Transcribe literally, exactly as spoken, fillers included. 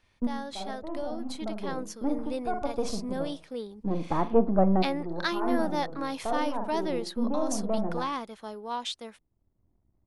Thou shalt go to the council in linen that is snowy clean, and I know that my five brothers will also be glad if I wash their